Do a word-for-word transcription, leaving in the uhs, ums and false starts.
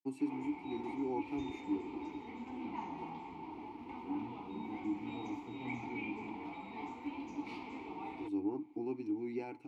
O ses müzik dinlediğimiz bir ortam düşüyor. O zaman olabilir. Bu yer